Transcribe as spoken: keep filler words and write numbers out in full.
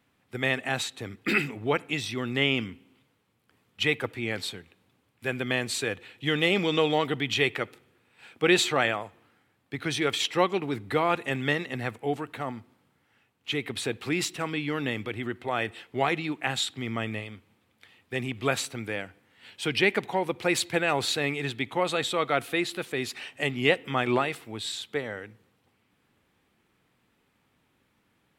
The man asked him, "What is your name?" "Jacob," he answered. Then the man said, "Your name will no longer be Jacob, but Israel, because you have struggled with God and men and have overcome." Jacob said, "Please tell me your name." But he replied, "Why do you ask me my name?" Then he blessed him there. So Jacob called the place Peniel, saying, "It is because I saw God face to face, and yet my life was spared."